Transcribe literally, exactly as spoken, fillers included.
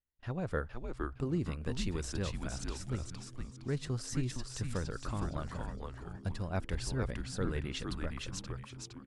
However, However, believing that she was still fast asleep, Rachel ceased to further call on her until after serving her ladyship's breakfast.